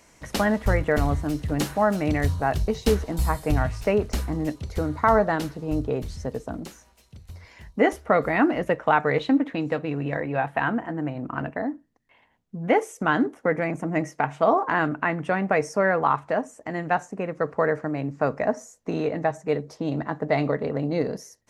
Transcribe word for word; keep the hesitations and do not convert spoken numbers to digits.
explanatory journalism to inform Mainers about issues impacting our state and to empower them to be engaged citizens. This program is a collaboration between W E R U F M and the Maine Monitor. This month, we're doing something special. Um, I'm joined by Sawyer Loftus, an investigative reporter for Maine Focus, the investigative team at the Bangor Daily News.